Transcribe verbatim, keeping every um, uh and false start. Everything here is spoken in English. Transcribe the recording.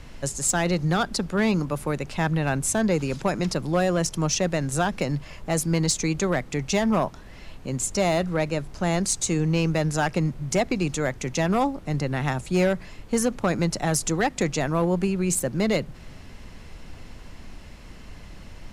has decided not to bring before the Cabinet on Sunday the appointment of Loyalist Moshe Ben-Zaken as Ministry Director General. Instead, Regev plans to name Ben-Zaken Deputy Director General, and in a half year, his appointment as Director General will be resubmitted.